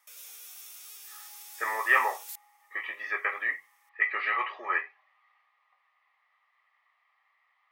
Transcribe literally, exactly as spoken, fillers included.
C'est mon diamant, que tu disais perdu, et que j'ai retrouvé.